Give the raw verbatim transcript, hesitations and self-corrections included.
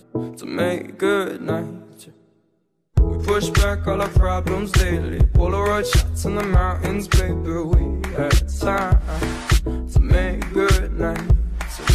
to make good nights. We push back all our problems lately, Polaroid shots in the mountains, baby. We had time to make good nights.